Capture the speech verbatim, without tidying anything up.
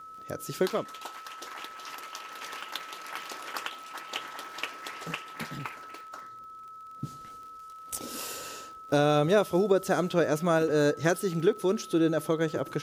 Herzlich willkommen. Ähm, ja, Frau Hubert, Herr Amthor, erstmal äh, herzlichen Glückwunsch zu den erfolgreich abgeschlossenen